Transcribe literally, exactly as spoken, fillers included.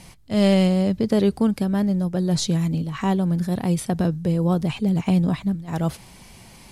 آه بقدر يكون كمان إنه بلش يعني لحاله من غير أي سبب واضح للعين وإحنا بنعرف.